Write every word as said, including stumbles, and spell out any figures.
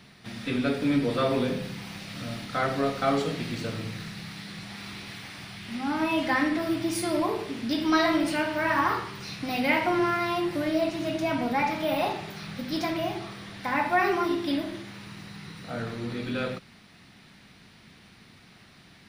এইবিলাক তুমি বজাবলৈ কাৰ পৰা কাৰ ওচৰত শিকিছা? মই গানটো শিকিছোঁ দীপমালা মিশ্ৰৰ পৰা। নেগেৰাটো মই খুৰীহেঁতি যেতিয়া বজাই থাকে শিকি থাকে তাৰ পৰাই মই শিকিলোঁ। আৰু এইবিলাক